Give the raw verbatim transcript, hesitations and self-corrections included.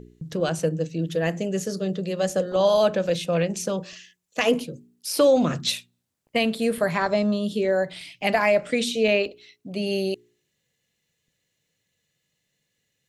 to us in the future. I think this is going to give us a lot of assurance. So thank you so much. Thank you for having me here. And I appreciate the